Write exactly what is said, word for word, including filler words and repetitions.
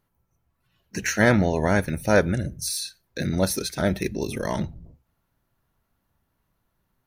The tram will arrive in five minutes, unless this timetable is wrong.